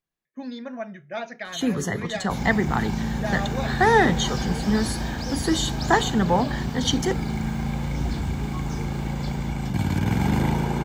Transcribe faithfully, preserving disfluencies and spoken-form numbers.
She was able to tell everybody that her children's nurse was so fashionable that she did